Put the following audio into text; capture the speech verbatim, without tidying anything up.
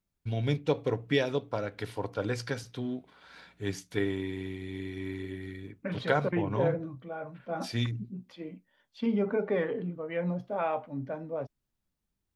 momento apropiado para que fortalezcas tú, este, El tu sector campo, ¿no? interno, claro, está- Sí, sí, sí, yo creo que el gobierno está apuntando a